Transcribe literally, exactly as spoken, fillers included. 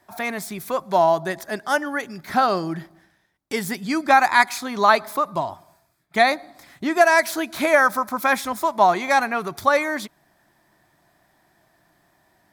fantasy football that's an unwritten code is that you got to actually like football, okay? You got to actually care for professional football. You got to know the players.